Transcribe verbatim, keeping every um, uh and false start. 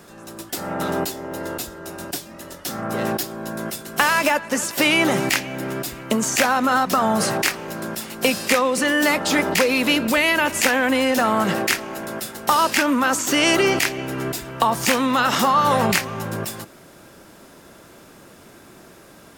I got this feeling inside my bones. It goes electric wavy when I turn it on. Off from my city, off from my home.